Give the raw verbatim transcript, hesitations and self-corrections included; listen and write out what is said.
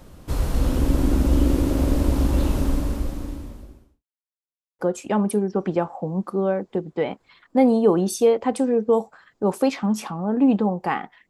歌曲，要么就是说比较红歌，对不对？那你有一些，它就是说有非常强的律动感，